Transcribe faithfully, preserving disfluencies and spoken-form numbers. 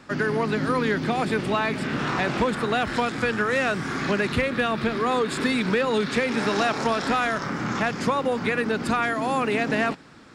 During one of the earlier caution flags and pushed the left front fender in. When they came down pit road, Steve Mill, who changes the left front tire, had trouble getting the tire on. He had to have